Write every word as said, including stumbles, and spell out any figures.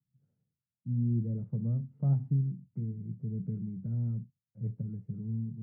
y de la forma fácil que, que me permita establecer un,